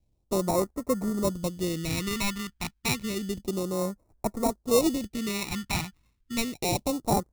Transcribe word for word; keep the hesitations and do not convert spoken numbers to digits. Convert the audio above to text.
ಭೌತಿಕ ಜೀವನದ ಬಗ್ಗೆ ನಾನೇನಾದ್ರೂ ತಪ್ಪಾಗಿ ಹೇಳ್ಬಿಡ್ತೀನೇನೋ ಅಥವಾ ಕೇಳ್ಬಿಡ್ತೀನೋ ಅಂತ ನನ್ನ ಆತಂಕ